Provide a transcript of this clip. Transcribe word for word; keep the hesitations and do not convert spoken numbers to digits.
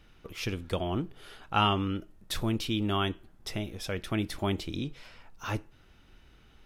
should have gone. Um, twenty nineteen, sorry, twenty twenty. I